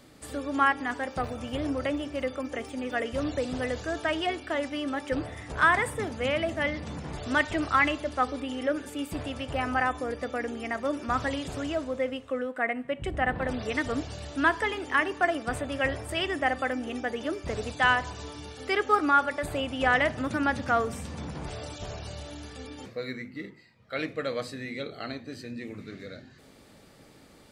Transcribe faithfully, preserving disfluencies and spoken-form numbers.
சுகுமார் நகர் பகுதியில் முடங்கி கிடக்கும் பிரச்சினைகளையும் பெண்களுக்கு தையல் கல்வி மற்றும் அரசு வேலைகள் மற்றும் அனைத்து பகுதியிலும் சிசிடிவி கேமரா பொருத்தப்படும் எனவும் மகளிர் சுய உதவிக்குழு கடன் பெற்று தரப்படும் எனவும் மக்களின் அடிப்படை வசதிகள் செய்து தரப்படும் என்பதையும் தெரிவித்தார். திருப்பூர் மாவட்ட செய்தியாளர் முகமது கவுஸ். பகுதிக்கு கழிப்பிட வசதிகள் அனைத்து செஞ்சு கொடுத்திருக்கிறேன்.